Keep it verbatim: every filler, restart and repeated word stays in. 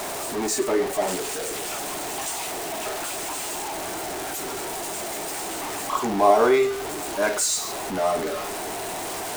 Let me see if I can find it. Kumari X Naga.